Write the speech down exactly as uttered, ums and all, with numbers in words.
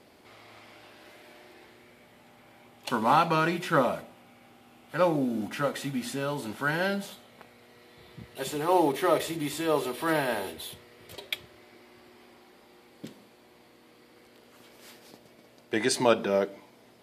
For my buddy Truck. Hello, Truck C B Sales and Friends. I said, hello, Truck C B Sales and Friends. Biggest mud duck.